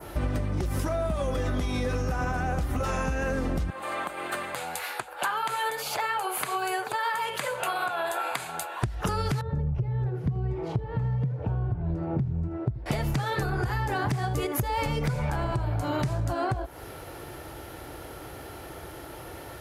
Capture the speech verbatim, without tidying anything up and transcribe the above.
You're throwing me a lifeline. I'll run a shower for you like you want. Clothes on the counter for you, try on. If I'm allowed, I'll help you take them off.